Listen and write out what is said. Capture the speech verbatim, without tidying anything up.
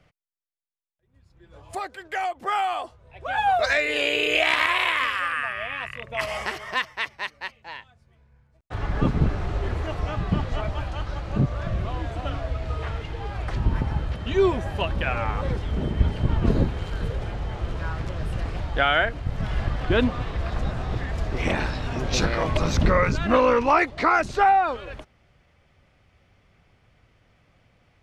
Fucking go, bro! Yeah! You fucker! You alright? Good? Yeah. Check out this guy's Miller Lite Castle!